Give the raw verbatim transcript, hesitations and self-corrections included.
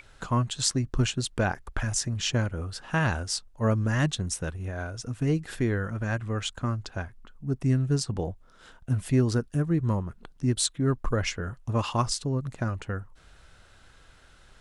consciously pushes back passing shadows has, or imagines that he has, a vague fear of adverse contact with the invisible, and feels at every moment the obscure pressure of a hostile encounter